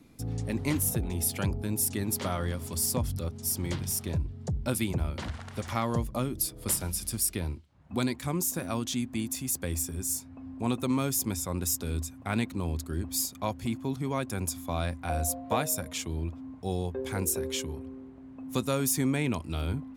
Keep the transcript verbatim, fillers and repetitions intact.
and instantly strengthens skin's barrier for softer, smoother skin. Aveeno, the power of oat for sensitive skin. When it comes to L G B T spaces, one of the most misunderstood and ignored groups are people who identify as bisexual or pansexual. For those who may not know,